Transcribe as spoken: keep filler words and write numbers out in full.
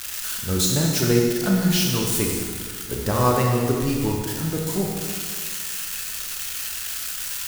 Most naturally, a national figure, the darling of the people and the court.